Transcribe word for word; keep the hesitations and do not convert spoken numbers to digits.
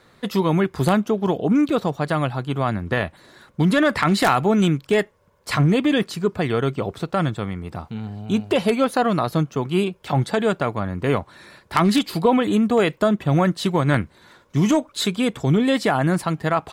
주검을 부산 쪽으로 옮겨서 화장을 하기로 하는데 문제는 당시 아버님께 장례비를 지급할 여력이 없었다는 점입니다. 음. 이때 해결사로 나선 쪽이 경찰이었다고 하는데요. 당시 주검을 인도했던 병원 직원은 유족 측이 돈을 내지 않은 상태라